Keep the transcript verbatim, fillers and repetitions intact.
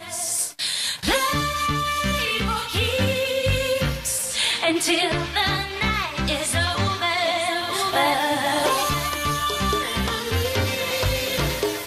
Labor keeps until the night is over.